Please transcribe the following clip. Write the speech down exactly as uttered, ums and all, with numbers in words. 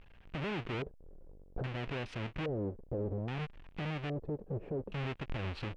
Very good. And I guess I blow, hold on, uninvented and shaking with the pencil.